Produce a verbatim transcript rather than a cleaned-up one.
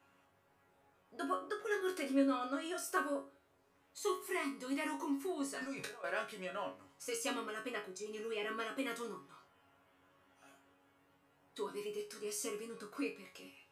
Dopo, dopo la morte di mio nonno io stavo soffrendo ed ero confusa. Lui però era anche mio nonno. Se siamo a malapena cugini, lui era a malapena tuo nonno. Tu avevi detto di essere venuto qui perché